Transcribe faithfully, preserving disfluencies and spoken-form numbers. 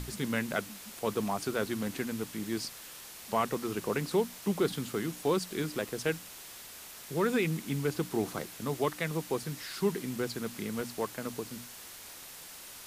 obviously meant at, for the masses, as you mentioned in the previous part of this recording. So two questions for you. First is, like I said, what is the in investor profile? You know, what kind of a person should invest in a P M S? What kind of person